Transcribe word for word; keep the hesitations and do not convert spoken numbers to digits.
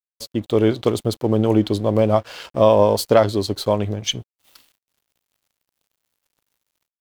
ktoré, ktoré sme spomenuli, to znamená uh, strach zo sexuálnych menšín.